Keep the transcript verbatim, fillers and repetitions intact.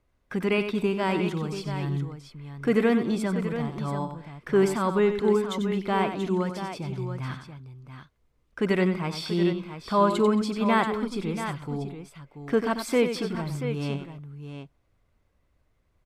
그들의 기대가 이루어지면 그들은 이전보다 더 그 사업을 도울 준비가 이루어지지 않는다. 그들은 다시 더 좋은 집이나 토지를 사고 그 값을 지불한 후에